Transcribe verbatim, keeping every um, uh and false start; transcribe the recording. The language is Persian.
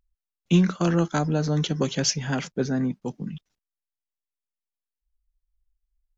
این کار را قبل از آنکه با کسی حرف بزنید بکنید.